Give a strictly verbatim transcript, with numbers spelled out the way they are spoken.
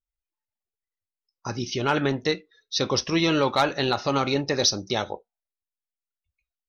Adicionalmente, se construye un local en la zona oriente de Santiago.